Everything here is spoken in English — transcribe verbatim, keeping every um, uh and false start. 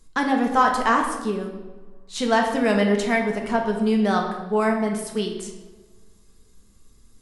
I never thought to ask you. She left the room and returned with a cup of new milk, warm and sweet.